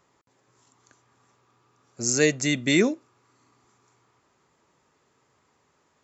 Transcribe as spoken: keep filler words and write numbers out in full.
the дибил